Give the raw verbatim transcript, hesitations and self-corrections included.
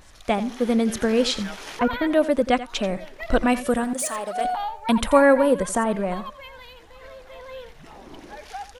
Then, with an inspiration, I turned over the deck chair, put my foot on the side of it, and tore away the side rail.